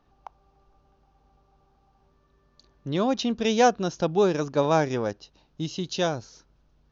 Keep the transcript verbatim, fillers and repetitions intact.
мне очень приятно с тобой разговаривать и сейчас